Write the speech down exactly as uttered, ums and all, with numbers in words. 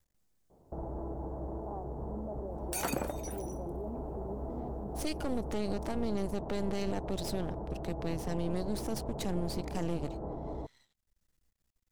Sí, como te digo, también es depende de la persona, porque pues a mí me gusta escuchar música alegre.